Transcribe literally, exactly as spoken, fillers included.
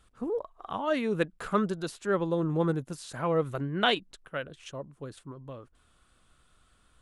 "Who are you that come to disturb a lone woman at this hour of the night?" cried a sharp voice from above.